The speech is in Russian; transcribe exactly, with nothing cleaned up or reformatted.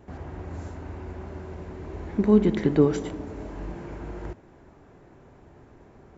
будет ли дождь